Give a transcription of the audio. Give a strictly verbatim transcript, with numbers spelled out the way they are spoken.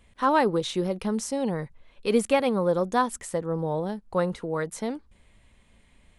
"How I wish you had come sooner. It is getting a little dusk," said Romola, going towards him.